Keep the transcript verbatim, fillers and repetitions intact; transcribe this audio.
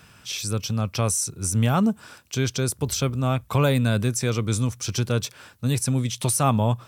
zaczyna czas zmian, czy jeszcze jest potrzebna kolejna edycja, żeby znów przeczytać, no nie chcę mówić to samo,